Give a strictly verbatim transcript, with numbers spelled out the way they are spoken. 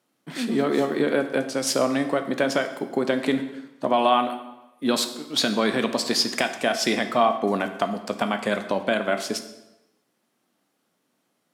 Että se on niin kuin, että miten se kuitenkin tavallaan, jos sen voi helposti sit kätkeä siihen kaapuun, että mutta tämä kertoo perversistä